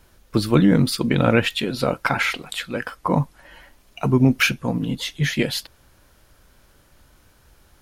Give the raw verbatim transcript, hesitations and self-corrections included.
"Pozwoliłem sobie nareszcie zakaszlać lekko, aby mu przypomnieć, iż jestem."